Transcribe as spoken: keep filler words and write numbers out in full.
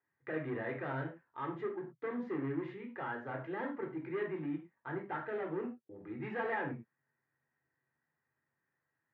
एका गिरायकान आमचे उत्तम सेवेविशीं काळजांतल्यान प्रतिक्रिया दिली आनी ताका लागून उमेदी जाले आमी.